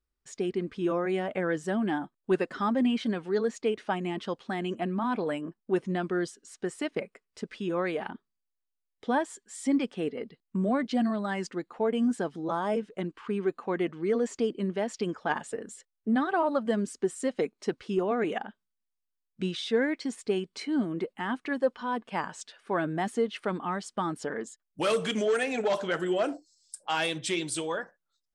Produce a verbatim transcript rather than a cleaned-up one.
Estate in Peoria, Arizona, with a combination of real estate financial planning and modeling with numbers specific to Peoria. Plus syndicated, more generalized recordings of live and pre-recorded real estate investing classes, not all of them specific to Peoria. Be sure to stay tuned after the podcast for a message from our sponsors. Well, good morning and welcome everyone. I am James Orr.